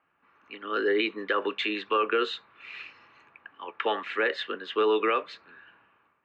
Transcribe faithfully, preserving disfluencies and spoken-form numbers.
You know, they're eating double cheeseburgers or pommes frites when it's willow grubs.